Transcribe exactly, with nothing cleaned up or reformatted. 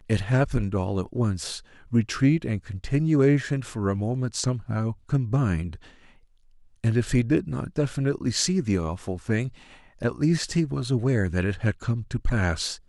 It happened all at once. Retreat and continuation for a moment somehow combined. And if he did not definitely see the awful thing, at least he was aware that it had come to pass.